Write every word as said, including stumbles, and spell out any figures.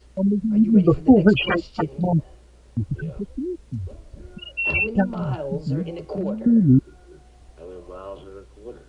Are you ready for the next question? How many miles are in a quarter? How many miles are in a quarter?